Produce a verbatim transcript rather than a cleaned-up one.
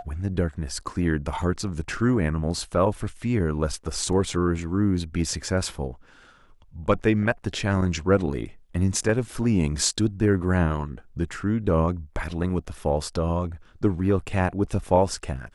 When the darkness cleared, the hearts of the true animals fell for fear lest the sorcerer's ruse be successful. But they met the challenge readily, and instead of fleeing, stood their ground, the true dog battling with the false dog, the real cat with the false cat.